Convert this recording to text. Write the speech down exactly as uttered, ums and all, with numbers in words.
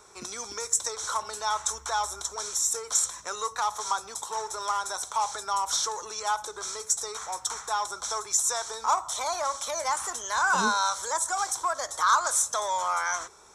A new mixtape coming out two thousand twenty-six, and look out for my new clothing line that's popping off shortly after the mixtape on two thousand thirty-seven. Okay, okay, that's enough. Let's go explore the dollar store.